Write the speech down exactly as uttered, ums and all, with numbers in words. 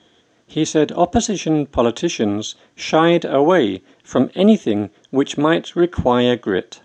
He said opposition politicians shied away from anything which might require grit.